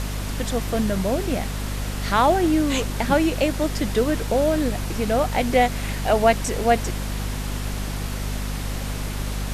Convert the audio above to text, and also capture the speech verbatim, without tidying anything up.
hospital for pneumonia. How are you how are you able to do it all, you know? And uh, uh, what what